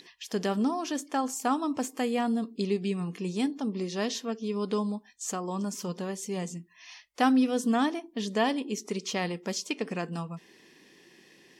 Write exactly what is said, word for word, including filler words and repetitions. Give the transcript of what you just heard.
что давно уже стал самым постоянным и любимым клиентом ближайшего к его дому салона сотовой связи. Там его знали, ждали и встречали почти как родного.